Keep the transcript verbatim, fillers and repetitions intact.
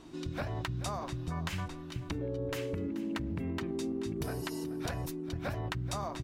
Hey, uh. Hey, hey, hey, uh.